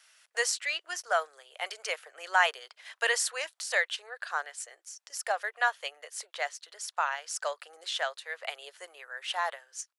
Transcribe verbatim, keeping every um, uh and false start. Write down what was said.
The street was lonely and indifferently lighted, but a swift searching reconnaissance discovered nothing that suggested a spy skulking in the shelter of any of the nearer shadows.